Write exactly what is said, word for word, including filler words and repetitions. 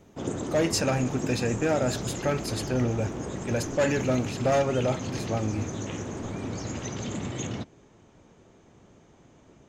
Kaitselahingutes jäi pearaskust prantslaste õlule, kellest paljud langesid laevade lahkudes vangi.